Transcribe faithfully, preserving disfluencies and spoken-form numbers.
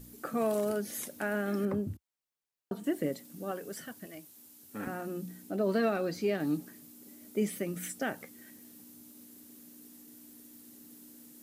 because um, I was vivid while it was happening. Hmm. Um, and although I was young, these things stuck.